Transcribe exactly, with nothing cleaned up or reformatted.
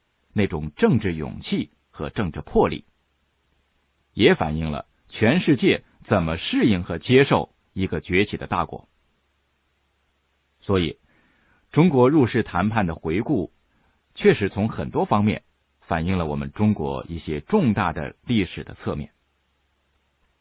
那种政治勇气和政治魄力，也反映了全世界怎么适应和接受一个崛起的大国。所以，中国入世谈判的回顾，确实从很多方面反映了我们中国一些重大的历史的侧面。